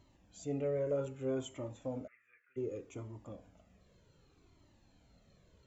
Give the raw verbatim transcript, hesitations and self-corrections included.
Cinderella's dress transformed exactly at twelve o'clock.